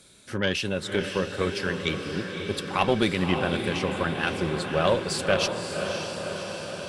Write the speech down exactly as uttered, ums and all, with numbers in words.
Information that's good for a coach or an A D. It's probably going to be beneficial for an athlete as well, especially